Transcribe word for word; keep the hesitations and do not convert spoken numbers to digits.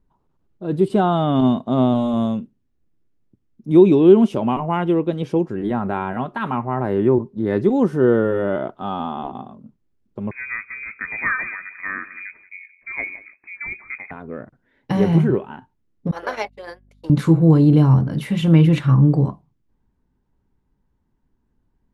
呃，就像嗯、呃有有一种小麻花，就是跟你手指一样大，然后大麻花它也就也就是啊、大个儿，也不是哎，软。哇，那还真挺出乎我意料的，确实没去尝过。